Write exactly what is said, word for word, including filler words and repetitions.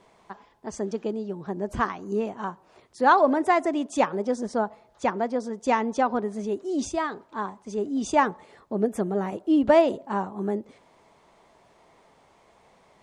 那神就给你永恒的产业啊。主要我们在这里讲的就是说，讲的就是将教会的这些意象啊，这些意象我们怎么来预备啊，我们